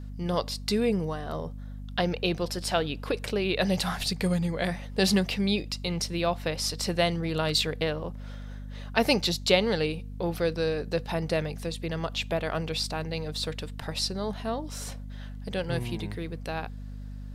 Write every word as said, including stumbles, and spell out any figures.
not doing well, I'm able to tell you quickly and I don't have to go anywhere. There's no commute into the office to then realise you're ill. I think just generally over the, the pandemic there's been a much better understanding of sort of personal health. I don't know mm. if you'd agree with that.